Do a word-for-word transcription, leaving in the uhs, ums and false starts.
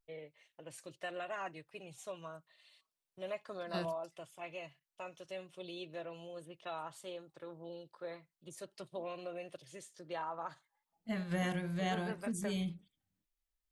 e ad ascoltare la radio, quindi insomma non è come una Certo. volta, sai che tanto tempo libero, musica sempre, ovunque, di sottofondo mentre si studiava. È vero, è vero, Cose è per sem così.